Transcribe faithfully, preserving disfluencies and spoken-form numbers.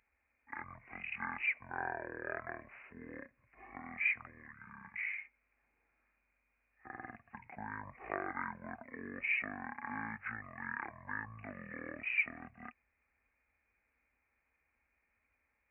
and possess marijuana for personal use. Uh, the Green Party would also urgently amend the law so that